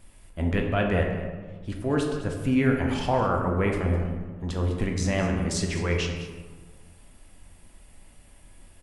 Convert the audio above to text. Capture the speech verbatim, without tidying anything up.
And bit by bit, he forced the fear and horror away from him until he could examine his situation.